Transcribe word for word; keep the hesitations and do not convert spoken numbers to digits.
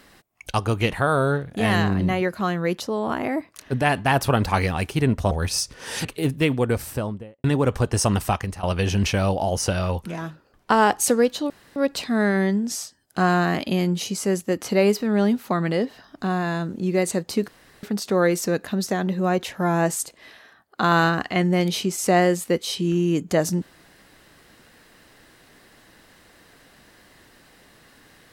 I'll go get her. Yeah, and now you're calling Rachel a liar? That That's what I'm talking about. Like, he didn't play worse. Like, if they would have filmed it, and they would have put this on the fucking television show also. Yeah. Uh, so Rachel returns, uh, and she says that today's been really informative. Um, you guys have two different stories, so it comes down to who I trust. Uh, and then she says that she doesn't